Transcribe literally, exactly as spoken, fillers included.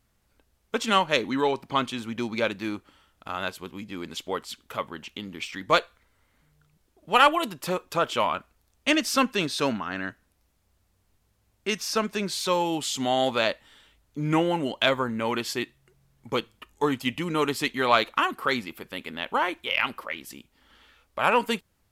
But, you know, hey, we roll with the punches. We do what we got to do. Uh, that's what we do in the sports coverage industry. But what I wanted to t- touch on, and it's something so minor. It's something so small that no one will ever notice it. But, or if you do notice it, you're like, I'm crazy for thinking that, right? Yeah, I'm crazy. But I don't think